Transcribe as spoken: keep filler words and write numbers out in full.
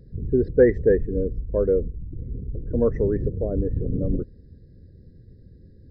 to the space station as part of commercial resupply mission number